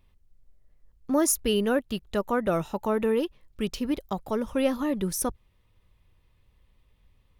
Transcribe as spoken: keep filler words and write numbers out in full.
মই স্পেইনৰ টিকটকৰ দৰ্শকৰ দৰেই পৃথিৱীত অকলশৰীয়া হোৱাৰ দুঃস্বপ্ন